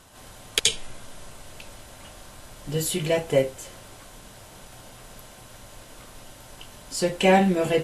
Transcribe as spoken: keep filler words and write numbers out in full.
dessus de la tête. Ce calme répond